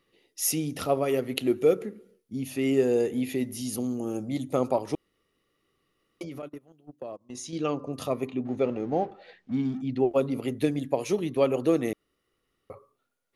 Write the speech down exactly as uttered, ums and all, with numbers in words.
S'il travaille avec le peuple, il fait, euh, il fait disons, euh, mille pains par jour, il va les vendre ou pas. Mais s'il a un contrat avec le gouvernement, il, il doit livrer deux mille par jour, il doit leur donner.